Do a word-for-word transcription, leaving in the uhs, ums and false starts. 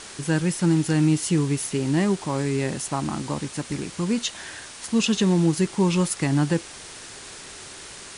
Rezervisanim za emisiju Visine, u kojoj je s vama Gorica Pilipović, slušat ćemo muziku Joskena de